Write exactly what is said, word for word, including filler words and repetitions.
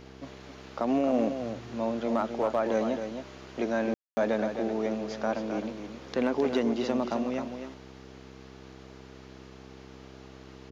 Kamu mau terima aku apa adanya dengan keadaan aku yang sekarang ini. Dan aku janji sama kamu yang